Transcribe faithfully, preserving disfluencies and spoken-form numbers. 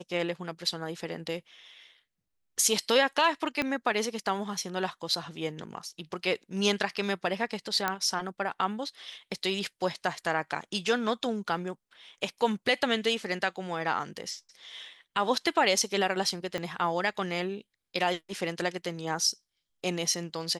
que él es una persona diferente. Si estoy acá es porque me parece que estamos haciendo las cosas bien nomás. Y porque mientras que me parezca que esto sea sano para ambos, estoy dispuesta a estar acá. Y yo noto un cambio, es completamente diferente a como era antes. ¿A vos te parece que la relación que tenés ahora con él era diferente a la que tenías en ese entonces